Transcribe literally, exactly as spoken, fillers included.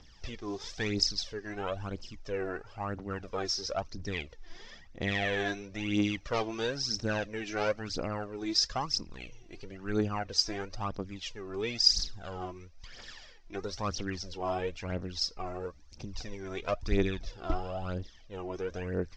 people face is figuring out how to keep their hardware devices up to date. And the problem is, is that new drivers are released constantly. It can be really hard to stay on top of each new release. Um, you know, there's lots of reasons why drivers are continually updated. Uh, you know, whether they're